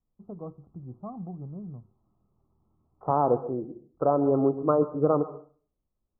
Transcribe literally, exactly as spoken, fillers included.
O que você gosta de pedir? Só hambúrguer mesmo? Cara, assim, pra mim é muito mais, geralmente,